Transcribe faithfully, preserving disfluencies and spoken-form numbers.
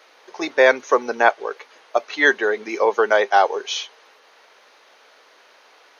Quickly banned from the network, appear during the overnight hours.